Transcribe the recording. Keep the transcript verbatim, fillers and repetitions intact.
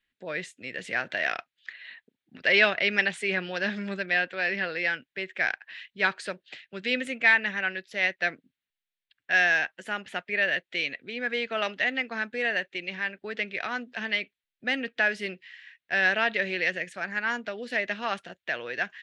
pois niitä sieltä. Ja, mutta ei, ole, ei mennä siihen muuten, muuten meillä tulee ihan liian pitkä jakso. Mutta viimeisin käännehän on nyt se, että ää, Sampsa pidätettiin viime viikolla, mutta ennen kuin hän pidätettiin, niin hän kuitenkin an, hän ei mennyt täysin ää, radiohiljaiseksi, vaan hän antoi useita haastatteluita.